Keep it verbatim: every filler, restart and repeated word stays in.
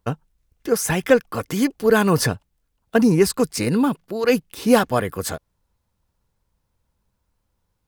त्यो साइकल कति पुरानो छ अनि यसको चेनमा पुरै खिया परेको छ।